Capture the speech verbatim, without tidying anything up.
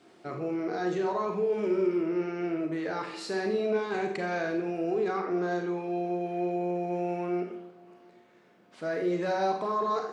لهم أجرهم بأحسن ما كانوا يعملون. فإذا قرأت